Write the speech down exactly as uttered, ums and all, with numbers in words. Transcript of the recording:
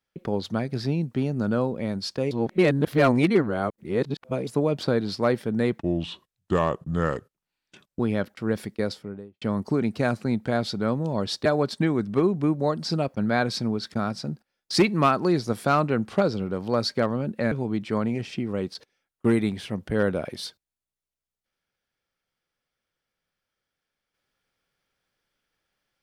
People's Magazine. Be in the know and stay in the media route. It the website is life in naples dot net. We have terrific guests for today's show, including Kathleen Passidomo, our stat What's New with Boo, Boo Mortensen up in Madison, Wisconsin. Seton Motley is the founder and president of Less Government, and will be joining us. She writes, Greetings from Paradise.